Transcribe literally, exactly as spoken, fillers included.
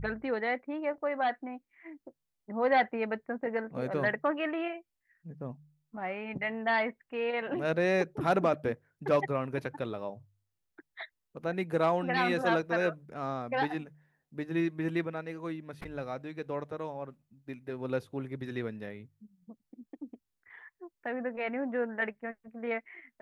गलती हो जाए ठीक है, कोई बात नहीं, हो जाती है बच्चों से गलती, वही और तो। लड़कों के लिए वही तो। भाई डंडा स्केल। अरे हर बात पे जाओ ग्राउंड का चक्कर लगाओ। पता नहीं ग्राउंड नहीं, ग्राउंड ऐसा साफ लगता था करो। आ, ग्रा... बिजली बिजली बिजली बनाने का कोई मशीन लगा दो कि दौड़ता रहो और दिल दिल- बोला स्कूल की बिजली बन जाएगी। तभी तो कह रही हूँ जो लड़कियों के लिए